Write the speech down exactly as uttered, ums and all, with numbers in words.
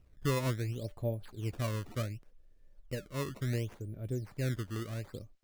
Your Ovens, of course, is a tower of strength, but Ultra Mason are doing splendidly also.